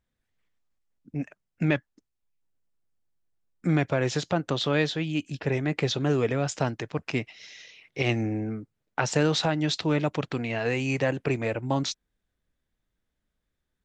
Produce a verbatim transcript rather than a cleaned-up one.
N- Me, me parece espantoso eso y, y créeme que eso me duele bastante porque en, hace dos años tuve la oportunidad de ir al primer Monster